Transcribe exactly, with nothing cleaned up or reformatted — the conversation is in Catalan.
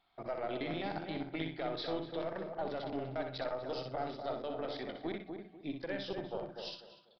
Cada línia implica al seu torn el desmuntatge de dos bancs de doble circuit i tres suports.